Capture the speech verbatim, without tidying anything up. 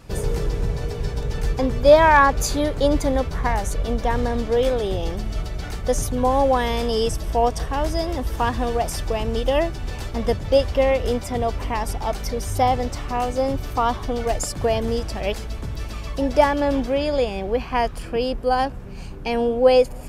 And there are two internal parts in diamond brilliant. The small one is four thousand five hundred square meter, and the bigger internal parts up to seven thousand five hundred square meters. In diamond brilliant, we have three blocks, and with